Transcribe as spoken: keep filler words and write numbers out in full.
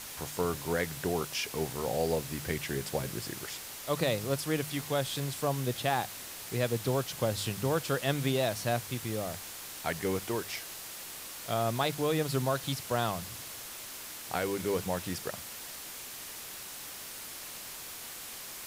prefer Greg Dortch over all of the Patriots wide receivers. Okay, let's read a few questions from the chat. We have a Dortch question. Dortch or M V S, half P P R? I'd go with Dortch. Uh, Mike Williams or Marquise Brown? I would go with Marquise Brown.